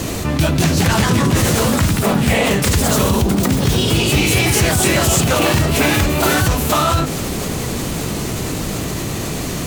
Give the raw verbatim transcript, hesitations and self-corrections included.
From head to toe, easy to go.